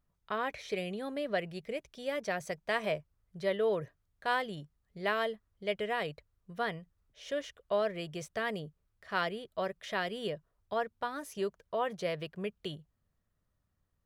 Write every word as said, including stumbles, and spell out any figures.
आठ श्रेणियों में वर्गीकृत किया जा सकता है जलोढ़, काली, लाल लेटराइट, वन, शुष्क और रेगिस्तानी, खारी और क्षारीय और पाँस युक्त और जैविक मिट्टी।